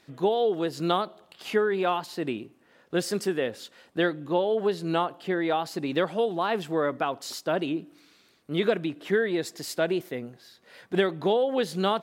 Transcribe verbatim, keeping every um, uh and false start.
goal was not curiosity. Listen to this. Their goal was not curiosity. Their whole lives were about study. And you got to be curious to study things. But their goal was not